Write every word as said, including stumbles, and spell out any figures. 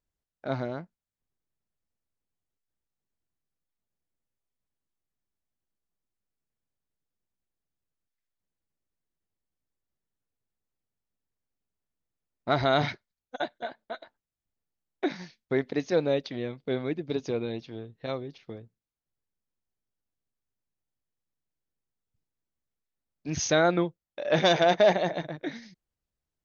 Aham. Aham. Foi impressionante mesmo. Foi muito impressionante, velho. Realmente foi. Insano.